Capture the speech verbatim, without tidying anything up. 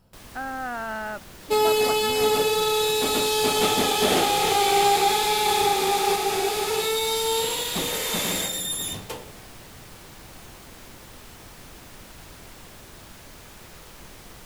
เอ่อคิดว่ากดง่ายสุด